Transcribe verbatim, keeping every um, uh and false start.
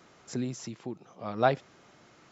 seafood uh live